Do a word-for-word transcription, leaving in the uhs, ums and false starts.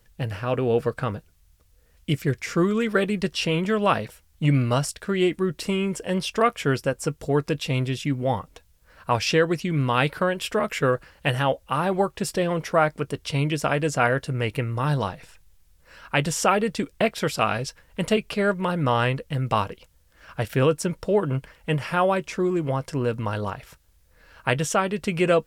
and how to overcome it. If you're truly ready to change your life, you must create routines and structures that support the changes you want. I'll share with you my current structure and how I work to stay on track with the changes I desire to make in my life. I decided to exercise and take care of my mind and body. I feel it's important in how I truly want to live my life. I decided to get up